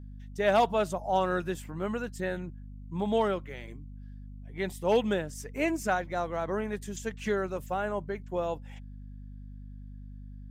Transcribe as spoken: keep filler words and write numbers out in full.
to help us honor this Remember the ten Memorial Game against Ole Miss inside Gallagher Arena to secure the final Big twelve